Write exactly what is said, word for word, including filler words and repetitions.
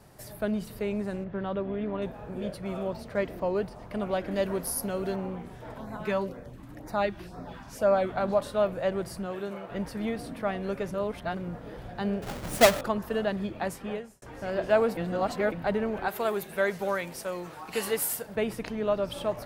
Funny things, and Bernardo really wanted me to be more straightforward, kind of like an Edward Snowden uh-huh. girl type. So I, I watched a lot of Edward Snowden interviews to try and look as old and, and self-confident and he, as he is. Uh, that was in the last year. I didn't. I thought I was very boring. So because it's basically a lot of shots